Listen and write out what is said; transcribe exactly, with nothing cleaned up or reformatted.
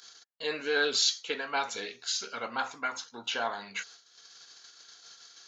Inverse kinematics are a mathematical challenge.